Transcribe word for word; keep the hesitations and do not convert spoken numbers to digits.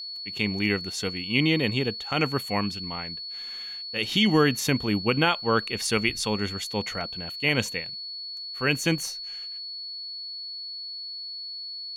became leader of the Soviet Union, and he had a ton of reforms in mind that he worried simply would not work if Soviet soldiers were still trapped in Afghanistan. For instance,